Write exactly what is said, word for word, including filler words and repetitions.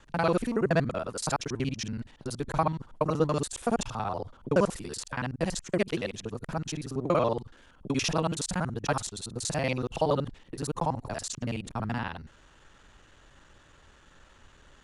Now, if you remember that such a region has become one of the most fertile, wealthiest, and best regulated of the countries of the world, we shall understand the justice of the saying that Holland is a conquest made by man.